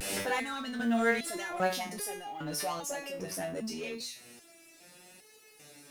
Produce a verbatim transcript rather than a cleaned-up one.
But I know I'm in the minority for that one. I can't defend that one as well as I can defend the D H.